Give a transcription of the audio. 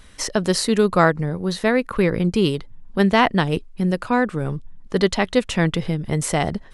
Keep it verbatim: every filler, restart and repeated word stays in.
of the pseudo-gardener was very queer indeed, when that night, in the card room, the detective turned to him and said,